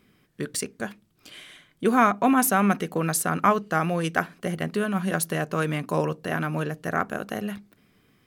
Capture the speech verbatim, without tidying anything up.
yksikkö. Juha omassa ammattikunnassaan auttaa muita tehden työnohjausta ja toimien kouluttajana muille terapeuteille.